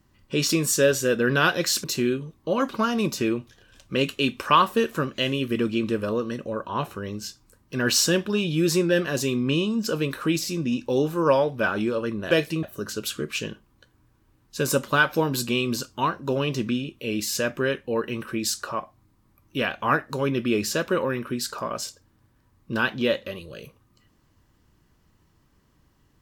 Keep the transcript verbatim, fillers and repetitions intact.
Hastings says that they're not expecting to, or planning to, make a profit from any video game development or offerings, and are simply using them as a means of increasing the overall value of a Netflix subscription. Since the platform's games aren't going to be a separate or increased cost, yeah, aren't going to be a separate or increased cost, not yet anyway.